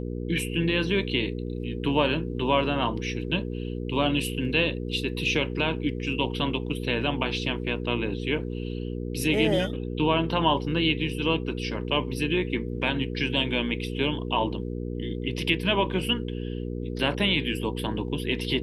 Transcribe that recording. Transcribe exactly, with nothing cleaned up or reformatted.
üstünde yazıyor ki duvarın, duvardan almış ürünü. Duvarın üstünde işte tişörtler üç yüz doksan dokuz T L'den başlayan fiyatlarla yazıyor. Bize geliyor, ee? duvarın tam altında yedi yüz liralık da tişört var. Bize diyor ki ben üç yüzden görmek istiyorum, aldım. Etiketine bakıyorsun zaten yedi yüz doksan dokuz etiket.